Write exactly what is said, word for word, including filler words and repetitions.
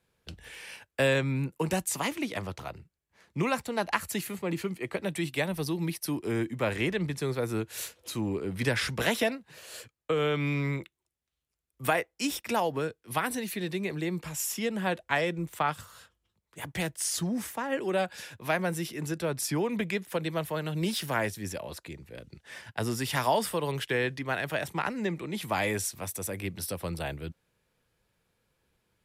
Ähm, und da zweifle ich einfach dran. null acht achtzig, fünf mal die fünf. Ihr könnt natürlich gerne versuchen, mich zu äh, überreden bzw. zu äh, widersprechen. Ähm, weil ich glaube, wahnsinnig viele Dinge im Leben passieren halt einfach ja, per Zufall oder weil man sich in Situationen begibt, von denen man vorher noch nicht weiß, wie sie ausgehen werden. Also sich Herausforderungen stellt, die man einfach erstmal annimmt und nicht weiß, was das Ergebnis davon sein wird.